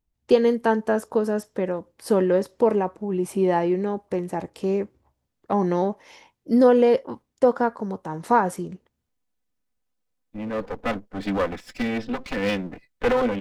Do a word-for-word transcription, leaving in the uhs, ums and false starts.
tienen tantas cosas, pero solo es por la publicidad y uno pensar que a uno no le toca como tan fácil. Y no, total, pues igual, es que es lo que vende. Pero bueno,